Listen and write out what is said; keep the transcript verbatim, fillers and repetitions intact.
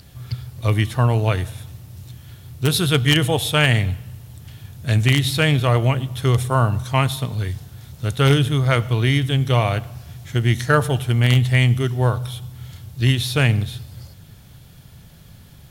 of eternal life. This is a beautiful saying, and these things I want to affirm constantly, that those who have believed in God should be careful to maintain good works. These things